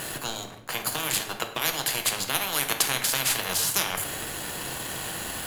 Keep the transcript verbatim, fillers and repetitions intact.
conclusion that the Bible teaches not only that taxation is theft,